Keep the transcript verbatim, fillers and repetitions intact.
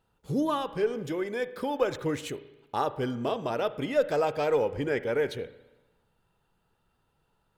હું આ ફિલ્મ જોઈને ખૂબ જ ખુશ છું. આ ફિલ્મમાં મારા પ્રિય કલાકારો અભિનય કરે છે.